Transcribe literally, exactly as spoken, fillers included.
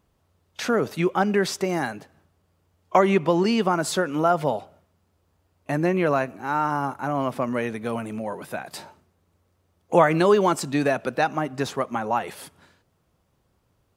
truth. You understand, or you believe on a certain level, and then you're like, ah, I don't know if I'm ready to go anymore with that. Or I know he wants to do that, but that might disrupt my life.